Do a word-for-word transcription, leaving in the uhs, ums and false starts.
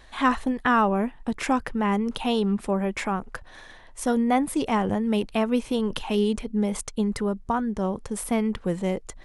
half an hour, a truck man came for her trunk. So Nancy Ellen made everything Kate had missed into a bundle to send with it.